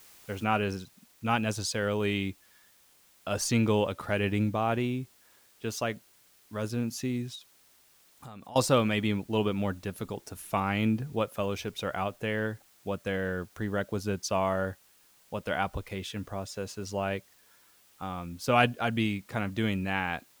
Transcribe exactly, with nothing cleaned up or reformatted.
there's not as not necessarily a single accrediting body, just like residencies. Um, also, maybe a little bit more difficult to find what fellowships are out there, what their prerequisites are, what their application process is like. Um, so I'd, I'd be kind of doing that